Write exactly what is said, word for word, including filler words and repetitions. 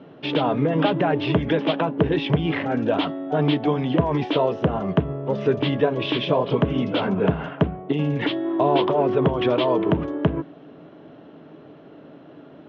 شتم انقدر عجیبه فقط بهش میخندم. من یه دنیا میسازم واسه دیدن ششاتو میبندم. این آغاز ماجرا بود.